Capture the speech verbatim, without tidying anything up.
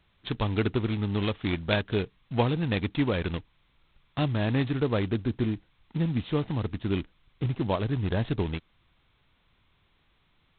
പങ്കെടുത്തവരിൽ നിന്നുള്ള ഫീഡ്ബാക്ക് വളരെ നെഗറ്റീവായിരുന്നു. ആ മാനേജറുടെ വൈദഗ്ധ്യത്തിൽ ഞാൻ വിശ്വാസം അർപ്പിച്ചതിൽ എനിക്ക് വളരെ നിരാശ തോന്നി.